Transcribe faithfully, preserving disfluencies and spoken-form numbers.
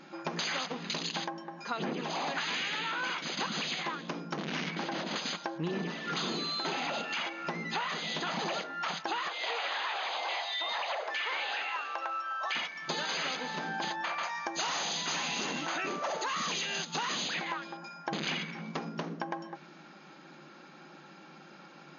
見えないか。